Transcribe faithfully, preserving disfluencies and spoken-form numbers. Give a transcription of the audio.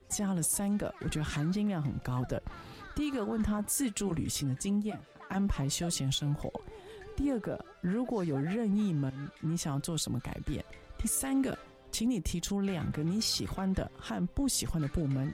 加了三个我觉得含金量很高的。第一个问他自助旅行的经验，安排休闲生活。第二个，如果有任意门，你想要做什么改变？第三个，请你提出两个你喜欢的和不喜欢的部门，